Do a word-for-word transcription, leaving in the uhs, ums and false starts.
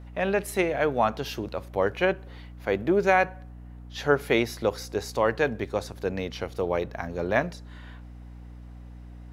And let's say I want to shoot a portrait. If I do that, her face looks distorted because of the nature of the wide-angle lens.